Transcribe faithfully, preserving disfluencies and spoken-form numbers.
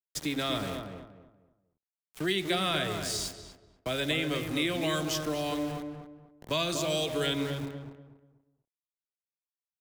sixty-nine. Three guys by the name of Neil Armstrong, Buzz Aldrin,